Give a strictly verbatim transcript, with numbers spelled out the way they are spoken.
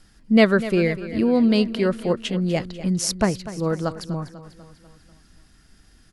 Never fear, you will make your fortune yet, in spite of Lord Luxmore.